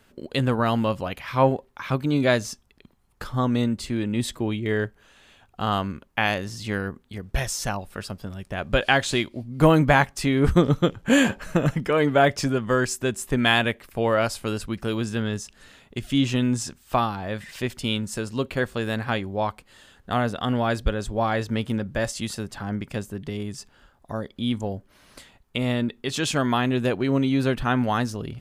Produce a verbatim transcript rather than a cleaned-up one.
in the realm of like how how can you guys come into a new school year um, as your your best self or something like that. But actually, going back to going back to the verse that's thematic for us for this weekly wisdom is Ephesians five fifteen says, "Look carefully then how you walk, not as unwise but as wise, making the best use of the time because the days are evil." And it's just a reminder that we want to use our time wisely.